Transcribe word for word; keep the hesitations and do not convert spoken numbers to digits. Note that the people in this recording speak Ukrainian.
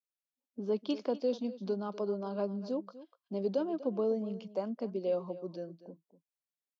За кілька тижнів до нападу на Гандзюк невідомі побили Нікітенка біля його будинку.